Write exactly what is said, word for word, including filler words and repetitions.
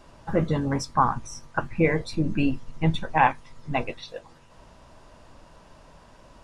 Pathogen response appear to be interact negatively.